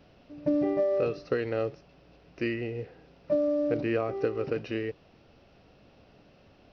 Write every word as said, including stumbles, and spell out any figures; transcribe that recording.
those three notes, D, a D octave with a G.